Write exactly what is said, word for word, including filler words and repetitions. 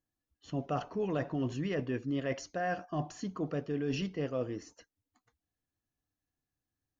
Son parcours l'a conduit à devenir expert en psychopathologie terroriste.